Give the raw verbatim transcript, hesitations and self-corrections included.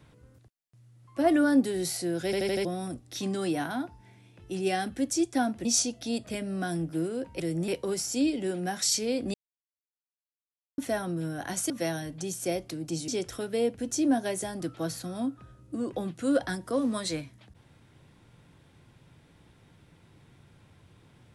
Pas loin de ce restaurant Kinoya, il y a un petit temple Nishiki Tenmangu et aussi le marché ferme assez vers dix-sept ou dix-huit. J'ai trouvé un petit magasin de poissons où on peut encore manger.